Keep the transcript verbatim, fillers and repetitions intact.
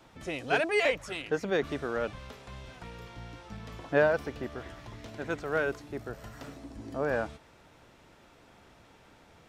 eighteen. Let it be eighteen. This would be a keeper red. Yeah, that's a keeper. If it's a red, it's a keeper. Oh yeah.